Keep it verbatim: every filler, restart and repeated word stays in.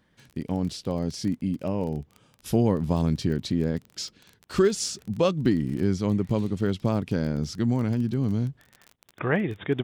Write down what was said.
the OnStar C E O for Volunteer T X. Chris Bugbee is on the Public Affairs Podcast. Good morning. How you doing, man? Great. It's good to